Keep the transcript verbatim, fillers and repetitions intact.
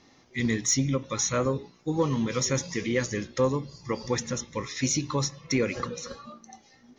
En el siglo pasado hubo numerosas teorías del todo propuestas por físicos teóricos.